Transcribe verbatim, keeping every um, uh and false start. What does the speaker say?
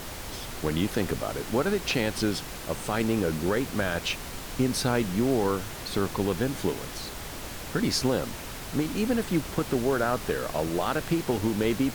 When you think about it, what are the chances of finding a great match inside your circle of influence? Pretty slim. I mean, even if you put the word out there, a lot of people who may be